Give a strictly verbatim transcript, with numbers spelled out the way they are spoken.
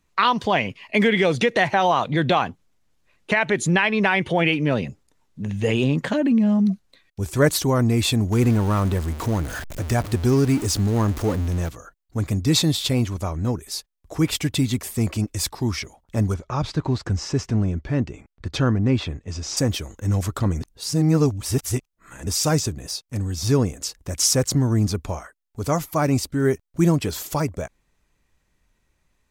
I'm playing. And Goody goes, get the hell out. You're done. Cap hits ninety-nine point eight million dollars. They ain't cutting him. With threats to our nation waiting around every corner, adaptability is more important than ever. When conditions change without notice, quick strategic thinking is crucial. And with obstacles consistently impending, determination is essential in overcoming them. Simula, decisiveness, and resilience that sets Marines apart. With our fighting spirit, we don't just fight back.